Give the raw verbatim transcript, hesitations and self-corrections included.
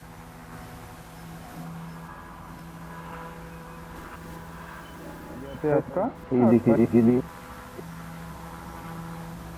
आपका ये देखिए ये